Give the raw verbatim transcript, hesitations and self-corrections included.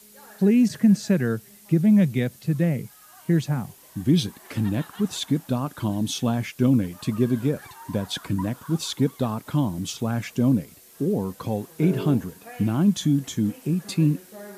Please consider giving a gift today. Here's how. Visit connectwithskip.com slash donate to give a gift. That's connectwithskip.com slash donate. Or call eight hundred, nine two two, one eight